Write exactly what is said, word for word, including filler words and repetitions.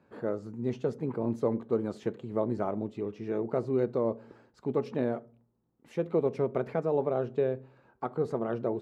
s nešťastným koncom, ktorý nás všetkých veľmi zarmutil. Čiže ukazuje to skutočne všetko to, čo predchádzalo vražde, ako sa vražda